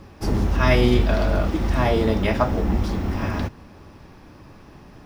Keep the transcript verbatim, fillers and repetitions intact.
สมุนไพรพริกไทยอะไรอย่างเงี้ยครับผมขิงข่า